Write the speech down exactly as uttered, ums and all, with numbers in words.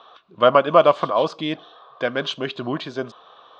weil man immer davon ausgeht, der Mensch möchte multisensorisch